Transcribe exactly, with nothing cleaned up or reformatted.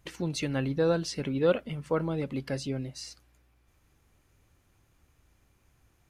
Funcionalidad al servidor en forma de aplicaciones.